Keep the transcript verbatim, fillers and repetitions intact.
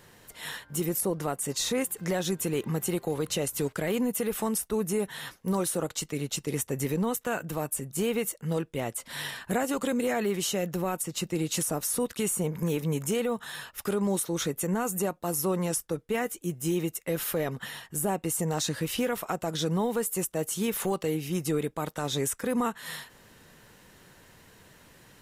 девятьсот двадцать шесть. Для жителей материковой части Украины телефон студии ноль сорок четыре четыреста девяносто двадцать девять ноль пять. Радио Крым Реалии вещает двадцать четыре часа в сутки, семь дней в неделю. В Крыму слушайте нас в диапазоне сто пять и девять эф эм. Записи наших эфиров, а также новости, статьи, фото и видеорепортажи из Крыма